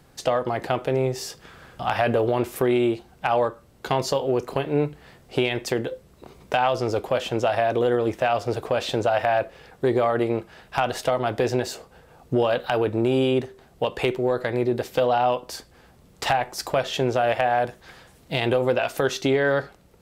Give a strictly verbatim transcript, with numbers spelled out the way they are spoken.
Start my companies. I had the one free hour consult with Quentin. He answered thousands of questions I had, literally thousands of questions I had regarding how to start my business, what I would need, what paperwork I needed to fill out, tax questions I had. And over that first year,